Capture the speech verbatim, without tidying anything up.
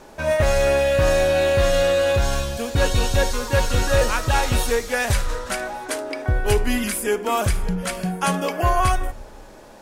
Today, today, today, today, Ada is a girl, Obi is a boy. I'm the one.